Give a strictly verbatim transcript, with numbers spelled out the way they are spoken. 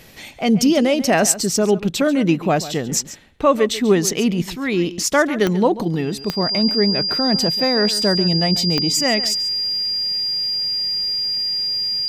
and D N A tests to settle paternity questions. Povich, who is eighty-three, started in local news before anchoring A Current Affair starting in nineteen eighty-six,